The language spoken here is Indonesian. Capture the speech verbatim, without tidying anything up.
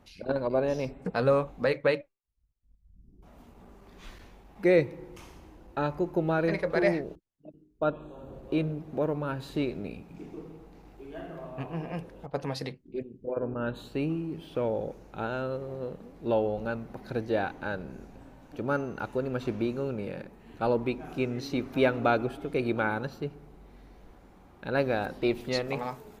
Nah, kabarnya nih. Halo, baik-baik. Oke, aku kemarin Ini kabarnya. tuh dapat informasi nih. Mm-mm-mm. Apa tuh Mas Dik? Informasi soal lowongan pekerjaan. Cuman aku ini masih bingung nih ya. Kalau bikin C V yang bagus tuh kayak gimana sih? Ada nggak tipsnya nih? Sekolah.